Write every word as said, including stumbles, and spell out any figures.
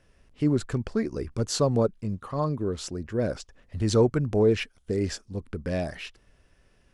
He was completely but somewhat incongruously dressed, and his open boyish face looked abashed.